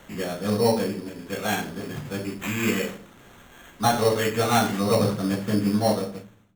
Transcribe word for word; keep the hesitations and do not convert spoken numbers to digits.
dell'Europa e del Mediterraneo, delle strategie macro-regionali che l'Europa sta mettendo in moto